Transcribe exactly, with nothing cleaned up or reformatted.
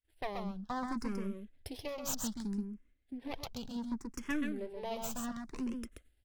fun all the day to hear him speaking, and not be able to tell him of my sad fate.